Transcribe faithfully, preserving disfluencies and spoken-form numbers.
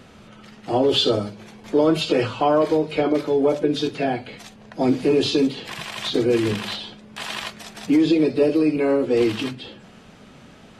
Al-Assad launched a horrible chemical weapons attack on innocent civilians using a deadly nerve agent